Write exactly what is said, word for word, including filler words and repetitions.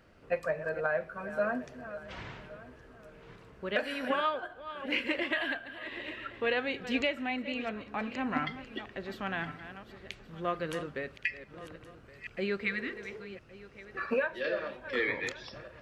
Like when the live comes on? Whatever you want. Whatever. Do you guys mind being on, on camera? I just want to vlog a little bit. Are you okay with it? Are you okay with it? Yeah, yeah, I'm okay with it.